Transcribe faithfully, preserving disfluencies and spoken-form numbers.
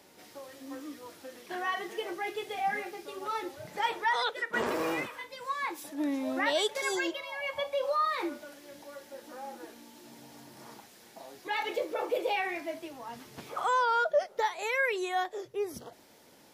The rabbit's gonna break into Area fifty-one. Guys, rabbit's gonna break into Area fifty-one. Snakey. Rabbit's gonna break into Area fifty-one. Rabbit just broke into Area fifty-one. Oh, the area is